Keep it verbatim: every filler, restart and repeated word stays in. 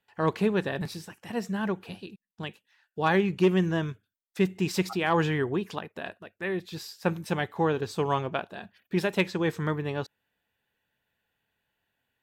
are okay with that. And it's just like, that is not okay. Like, why are you giving them fifty, sixty hours of your week like that? Like, there's just something to my core that is so wrong about that, because that takes away from everything else.